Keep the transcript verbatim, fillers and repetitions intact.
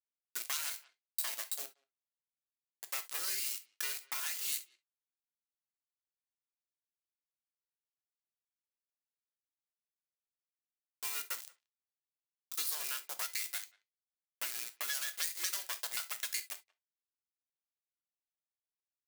ถึงบ้านสองสามทุ่มแบบเฮ้ยเกินไปเออแบบคือโซนนั้นปกติมันมันเขาเรียกอะไรไม่ไม่ต้องฝนตกหนักมันก็ติด